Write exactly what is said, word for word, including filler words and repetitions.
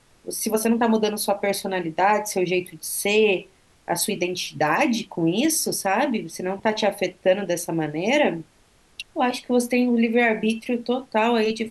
Se você não tá mudando sua personalidade, seu jeito de ser, a sua identidade com isso, sabe? Se não tá te afetando dessa maneira, eu acho que você tem o livre-arbítrio total aí de